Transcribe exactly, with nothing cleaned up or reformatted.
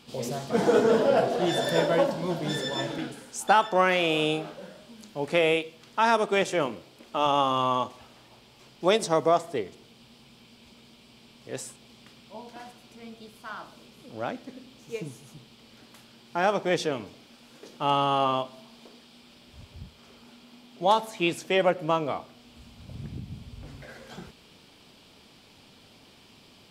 His favorite movie is One Piece. Stop praying. Okay, I have a question. Uh, when's her birthday? Yes? August twenty-third. Right? Yes. I have a question. Uh, what's his favorite manga?